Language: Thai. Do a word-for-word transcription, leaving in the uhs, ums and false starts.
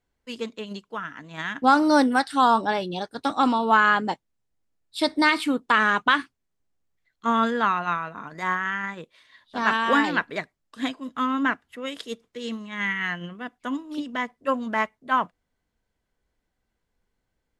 คุยกันเองดีกว่าอันเนี้ยว่าเงินว่าทองอะไรอย่างเงี้ยเราก็ต้องเอามาวางแบบเชิดหน้าชูตาปะอ๋อหรอหรอหรอได้แต่ใช่แบบอ้วนแบบอยากให้คุณอ้อมแบบช่วยคิดธีมงานแบบต้องมีคิดแบ็คดงแบ็คดรอป